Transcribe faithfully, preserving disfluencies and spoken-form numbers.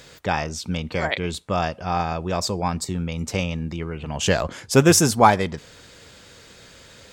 guys, main characters, right. but uh, we also want to maintain the original show. So this is why they did.